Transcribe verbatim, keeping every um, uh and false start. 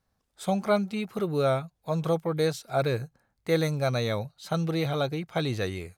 संक्रान्ति फोरबोआ अन्ध्र प्रदेश आरो तेलेंगानायाव सानब्रैहालागै फालि जायो।